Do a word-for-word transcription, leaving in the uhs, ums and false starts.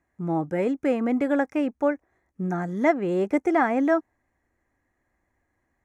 Mobile പേയ്മെന്റുകളൊക്കെ ഇപ്പോൾ നല്ല വേഗത്തിലായല്ലോ.